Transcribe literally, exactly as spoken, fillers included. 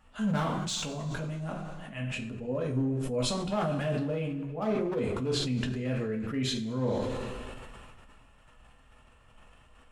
"A mountain storm coming up," answered the boy, who for some time had lain wide awake listening to the ever-increasing roar.